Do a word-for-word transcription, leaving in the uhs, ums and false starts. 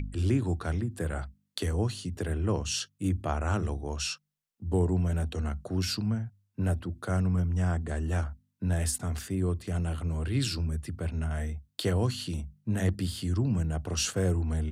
λίγο καλύτερα και όχι τρελός ή παράλογος, μπορούμε να τον ακούσουμε, να του κάνουμε μια αγκαλιά, να αισθανθεί ότι αναγνωρίζουμε τι περνάει και όχι να επιχειρούμε να προσφέρουμε